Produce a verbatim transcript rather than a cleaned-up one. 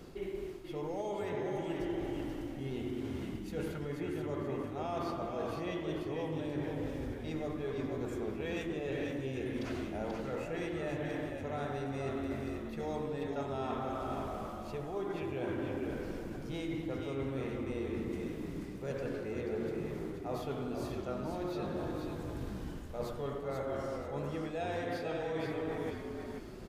суровый мир. И все, что мы видим вокруг нас, облачения темные, и богослужения, и украшения в храме имеют темные тона. Сегодня же день, который мы имеем в этот период, особенно светоносен, поскольку он является собой